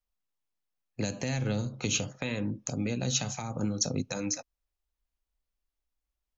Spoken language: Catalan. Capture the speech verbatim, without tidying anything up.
La terra que xafem també la xafaven els habitants abans.